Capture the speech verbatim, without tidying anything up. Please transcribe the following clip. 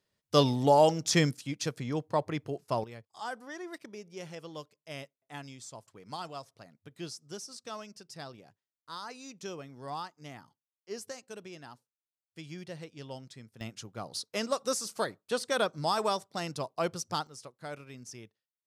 the long-term future for your property portfolio, I'd really recommend you have a look at our new software, My Wealth Plan, because this is going to tell you, are you doing right now, is that going to be enough for you to hit your long-term financial goals? And look, this is free. Just go to my wealth plan dot opus partners dot co dot n z